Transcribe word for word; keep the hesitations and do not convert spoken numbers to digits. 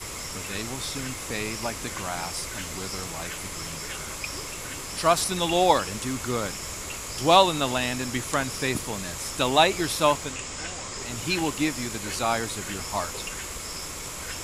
for they will soon fade like the grass and wither like the green herb. Trust in the Lord and do good. Dwell in the land and befriend faithfulness. Delight yourself in the Lord, and he will give you the desires of your heart.